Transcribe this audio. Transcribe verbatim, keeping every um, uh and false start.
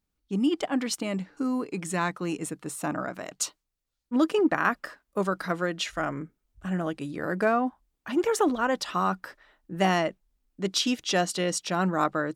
you need to understand who exactly is at the center of it. Looking back over coverage from, I don't know, like a year ago, I think there's a lot of talk that the Chief Justice, John Roberts,